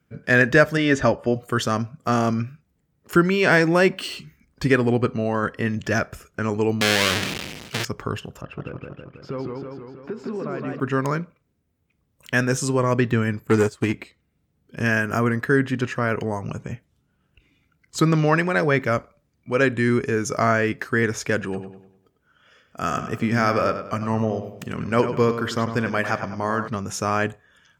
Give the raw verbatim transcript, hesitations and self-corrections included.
and it definitely is helpful for some. Um, for me, I like to get a little bit more in depth and a little more just a personal touch with it. So, so, so this is what I do for journaling, and this is what I'll be doing for this week. And I would encourage you to try it along with me. So in the morning when I wake up, what I do is I create a schedule. Um, if you have a, a normal, you know, notebook or something, it might have a margin on the side.